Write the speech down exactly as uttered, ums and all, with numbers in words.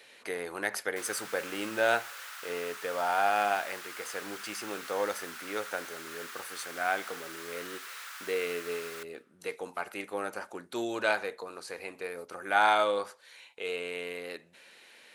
que es una experiencia súper linda, eh, te va a enriquecer muchísimo en todos los sentidos, tanto a nivel profesional como a nivel de, de, de compartir con otras culturas, de conocer gente de otros lados, eh,